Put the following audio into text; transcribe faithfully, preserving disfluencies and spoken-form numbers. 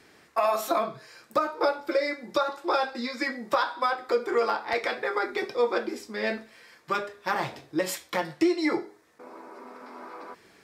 Awesome! Batman playing Batman using Batman controller. I can never get over this, man. But alright, let's continue.